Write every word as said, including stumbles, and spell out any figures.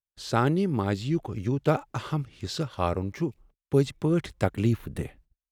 سانہِ ماضی یُک یوٗتاہ اہم حصہٕ ہارُن چُھ پٔزۍ پٲٹھۍ تکلیف دہ ۔